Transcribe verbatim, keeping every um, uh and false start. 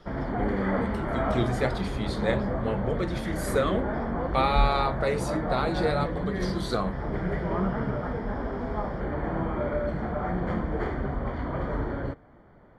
que, que usa esse artifício, né? Uma bomba de fissão para excitar e gerar a bomba de fusão.